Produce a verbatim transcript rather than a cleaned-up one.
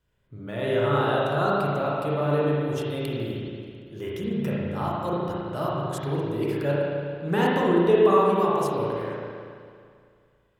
मैं यहाँ आया था किताब के बारे में पूछने के लिए, लेकिन गंदा और भद्दा बुक स्टोर देखकर मैं तो उल्टे पाँव ही वापस लौट गया।